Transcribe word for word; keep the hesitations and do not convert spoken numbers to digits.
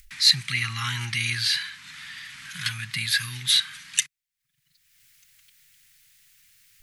simply align these uh, with these holes.